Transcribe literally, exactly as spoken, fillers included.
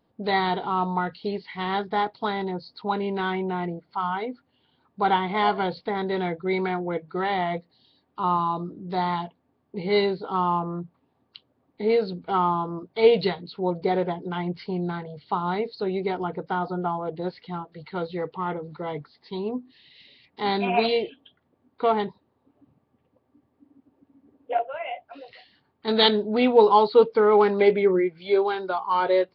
that um, Marquise has. That plan is twenty-nine ninety-five, but I have a stand-in agreement with Greg um, that his um, his um, agents will get it at nineteen ninety-five, so you get like a thousand dollar discount because you're part of Greg's team. And we, go ahead. Yeah, go ahead. And then we will also throw in maybe reviewing the audits